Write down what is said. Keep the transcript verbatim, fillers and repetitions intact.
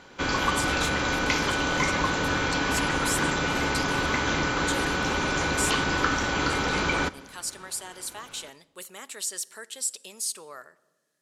Customer satisfaction with mattresses purchased in-store.